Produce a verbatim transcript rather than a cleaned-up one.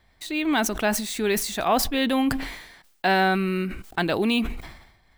geschrieben, also klassische juristische Ausbildung ähm, an der Uni.